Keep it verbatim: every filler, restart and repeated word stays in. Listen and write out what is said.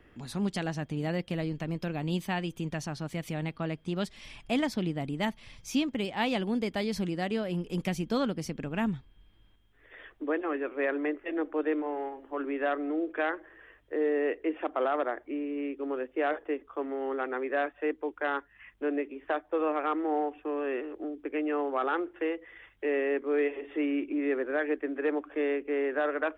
pues son muchas las actividades que el Ayuntamiento organiza, distintas asociaciones, colectivos, es la solidaridad. Siempre hay algún detalle solidario en, en casi todo lo que se programa. Bueno, realmente no podemos olvidar nunca eh, esa palabra. Y como decía antes, como la Navidad es época donde quizás todos hagamos eh, un pequeño balance, eh, pues y, y de verdad que tendremos que, que dar gracias